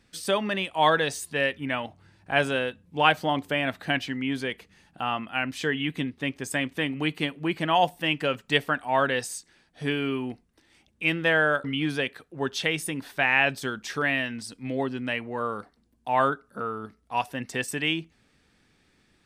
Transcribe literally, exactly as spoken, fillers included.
So many artists that, you know, as a lifelong fan of country music, um, I'm sure you can think the same thing. We can we can all think of different artists who in their music were chasing fads or trends more than they were art or authenticity.